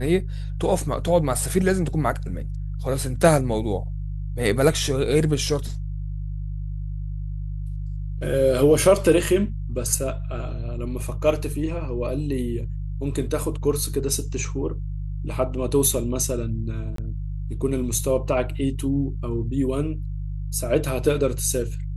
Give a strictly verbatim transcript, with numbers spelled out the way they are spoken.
هي تقف مع تقعد مع السفير لازم تكون معاك الماني. خلاص انتهى الموضوع، ما يقبلكش غير بالشرط. آه، هو شرط رخم، بس آه، لما فكرت فيها هو قال لي ممكن تاخد كورس كده ست شهور لحد ما توصل مثلا، آه، يكون المستوى بتاعك إيه تو أو بي ون، ساعتها هتقدر تسافر.